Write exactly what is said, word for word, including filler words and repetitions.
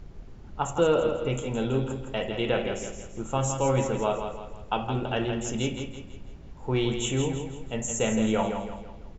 After taking a look at the database, we found stories about Abdul Aleem Siddique, Hui Chiu, and Sam Leong.